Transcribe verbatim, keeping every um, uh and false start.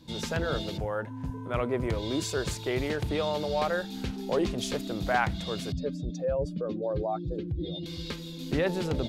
In the center of the board, and that'll give you a looser, skatier feel on the water, or you can shift them back towards the tips and tails for a more locked-in feel. The edges of the